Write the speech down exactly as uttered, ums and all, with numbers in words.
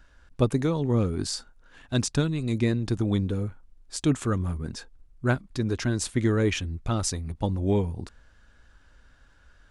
But the girl rose, and turning again to the window, stood for a moment, wrapped in the transfiguration passing upon the world.